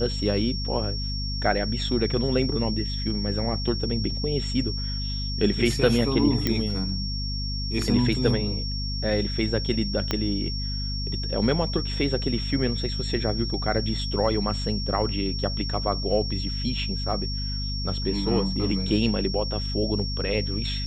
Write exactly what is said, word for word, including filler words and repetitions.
E aí, porra, cara, é absurdo. É que eu não lembro o nome desse filme, mas é um ator também bem conhecido. Ele fez Esse também aquele vi, filme. Cara. Esse ele fez também. É, ele fez aquele. daquele. Ele, é o mesmo ator que fez aquele filme, eu não sei se você já viu, que o cara destrói uma central de, que aplicava golpes de phishing, sabe? Nas pessoas. Não, e ele bem. queima, ele bota fogo no prédio. Ixi,